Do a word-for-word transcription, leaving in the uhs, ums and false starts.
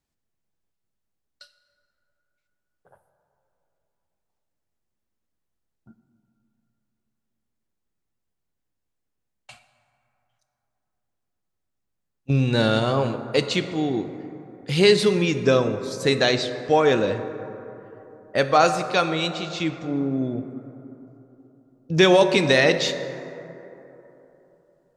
Não, é tipo, resumidão, sem dar spoiler, é basicamente tipo The Walking Dead,